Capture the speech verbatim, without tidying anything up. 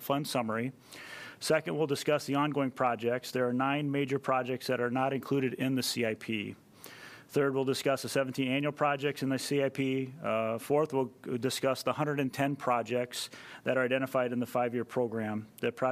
fund summary. Second, we'll discuss the ongoing projects. There are nine major projects that are not included in the C I P. Third, we'll discuss the seventeen annual projects in the C I P. Uh, fourth, we'll discuss the one hundred ten projects that are identified in the five-year program. The project